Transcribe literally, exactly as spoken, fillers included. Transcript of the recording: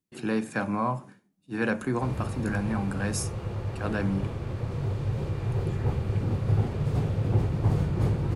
Clay Fermor vivait la plus grande partie de l'année en Grèce, Kardamyle.